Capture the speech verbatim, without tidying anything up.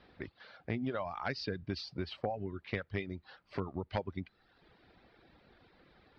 And, you know, I said this, this fall we were campaigning for Republican